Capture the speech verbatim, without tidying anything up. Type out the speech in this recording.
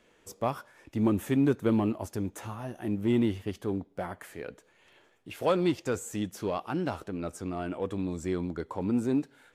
Bach, die man findet, wenn man aus dem Tal ein wenig Richtung Berg fährt. Ich freue mich, dass Sie zur Andacht im Nationalen Automuseum gekommen sind.